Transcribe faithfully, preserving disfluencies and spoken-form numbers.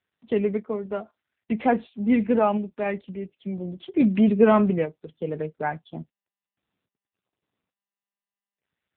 Kelebek orada birkaç bir gramlık belki bir etkin buldu. Ki bir gram bile yoktur kelebek belki.